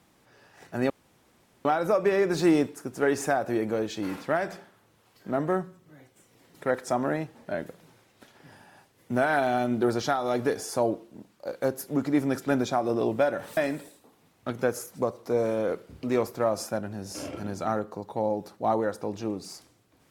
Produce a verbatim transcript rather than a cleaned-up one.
And you might as well be a Yiddish. It's very sad to be a Goyish Yid, right? Remember? Right. Correct summary? Very good. Then there was a shadow like this. So it's, we could even explain the shadow a little better. And like that's what uh, Leo Strauss said in his in his article called "Why We Are Still Jews."